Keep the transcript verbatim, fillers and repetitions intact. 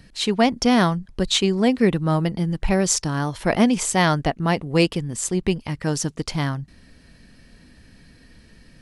She went down, but she lingered a moment in the peristyle for any sound that might waken the sleeping echoes of the town.